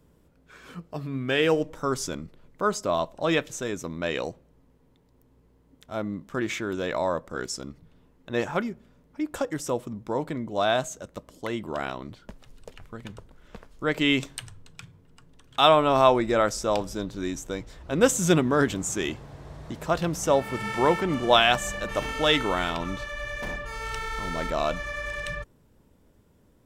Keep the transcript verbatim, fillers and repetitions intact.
A male person. First off, all you have to say is a male. I'm pretty sure they are a person. And they, how do you how do you cut yourself with broken glass at the playground? Freaking Ricky. I don't know how we get ourselves into these things. And this is an emergency. He cut himself with broken glass at the playground. Oh my god.